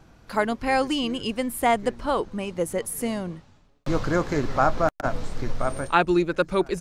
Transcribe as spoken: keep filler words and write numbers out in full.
Cardinal Parolin even said the Pope may visit soon. I believe that the Pope is